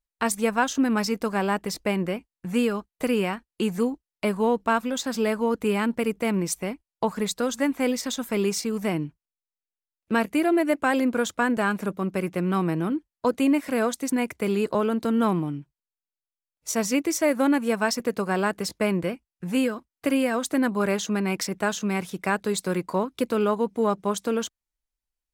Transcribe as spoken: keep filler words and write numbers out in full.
Ας διαβάσουμε μαζί το Γαλάτες πέντε, δύο, τρία, «Ιδού, εγώ ο Παύλος σας λέγω ότι εάν περιτέμνηστε, ο Χριστός δεν θέλει σας ωφελήσει ουδέν. Μαρτύρομαι δε πάλιν προς πάντα άνθρωπον περιτεμνόμενων, ότι είναι χρεός της να εκτελεί όλων των νόμων». Σας ζήτησα εδώ να διαβάσετε το Γαλάτες πέντε, δύο, τρία ώστε να μπορέσουμε να εξετάσουμε αρχικά το ιστορικό και το λόγο που ο Απόστολος